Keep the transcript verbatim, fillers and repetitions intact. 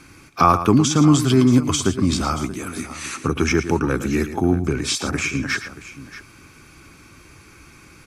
A tomu samozřejmě ostatní záviděli, protože podle věku byli starší než